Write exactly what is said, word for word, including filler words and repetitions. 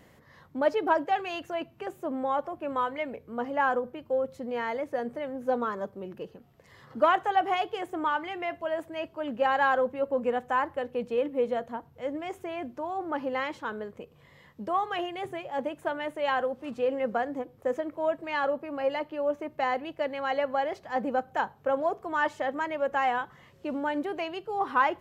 मची भगदड़ में एक सौ इक्कीस मौतों के मामले में महिला आरोपी को उच्च न्यायालय से अंतरिम जमानत मिल गई है। गौरतलब है कि इस मामले में पुलिस ने कुल ग्यारह आरोपियों को गिरफ्तार करके जेल भेजा था। इनमें से दो महिलाएं शामिल थीं। दो महीने से अधिक समय से आरोपी जेल में बंद है। सेशन कोर्ट में आरोपी महिला की ओर से पैरवी करने वाले वरिष्ठ अधिवक्ता प्रमोद कुमार शर्मा ने बताया कि मंजू देवी को हाई